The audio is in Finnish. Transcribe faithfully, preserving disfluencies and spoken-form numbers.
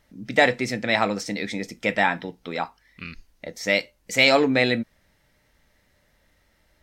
pitäydyttiin sen, että me ei haluta sinne yksinkertaisesti ketään tuttuja. Mm. Että se, se ei ollut meille